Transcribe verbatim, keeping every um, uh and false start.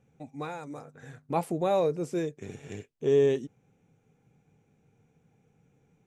más, más, más fumado, entonces, eh,